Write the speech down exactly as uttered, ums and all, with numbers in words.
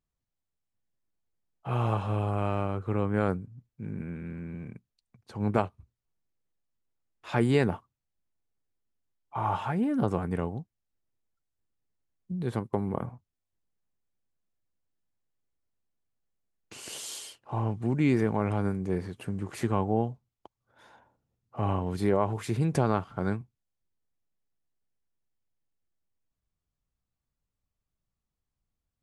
아, 그러면, 음, 정답. 하이에나. 아, 하이에나도 아니라고? 근데 잠깐만. 아, 무리 생활을 하는데 대충 육식하고, 아, 뭐지? 아, 혹시 힌트 하나 가능?